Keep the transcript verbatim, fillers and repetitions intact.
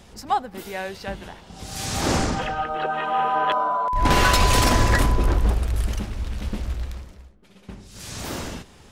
some other videos over there.